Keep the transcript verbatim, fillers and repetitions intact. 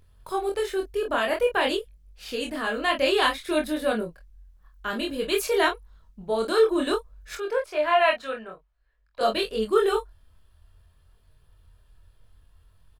ক্ষমতা সত্যিই বাড়াতে পারি সেই ধারণাটাই আশ্চর্যজনক। আমি ভেবেছিলাম বদলগুলো শুধু চেহারার জন্য, তবে এগুলো